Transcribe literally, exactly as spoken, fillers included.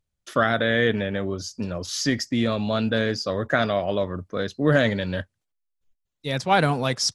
Friday, and then it was, you know, sixty on Monday. So we're kind of all over the place, but we're hanging in there. Yeah, it's why I don't like